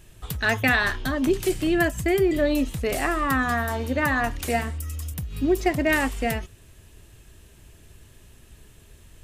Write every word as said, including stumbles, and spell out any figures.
Acá, ah, dije que iba a hacer y lo hice. Ay, gracias. Muchas gracias.